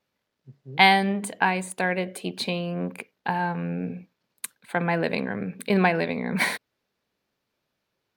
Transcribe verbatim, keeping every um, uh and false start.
Mhm. And I started teaching, um, from my living room in my living room.